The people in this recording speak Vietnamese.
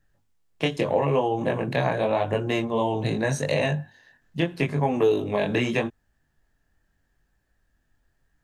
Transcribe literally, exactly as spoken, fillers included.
cái chỗ đó luôn để mình có thể, gọi là, running luôn thì nó sẽ giúp cho cái con đường mà đi cho